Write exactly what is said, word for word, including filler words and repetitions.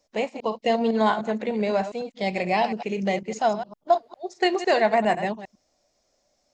Pensa, pô, tem um menino lá, tem um primo meu assim, que é agregado, que ele bebe só. Não, uns primos teus, na verdade, né?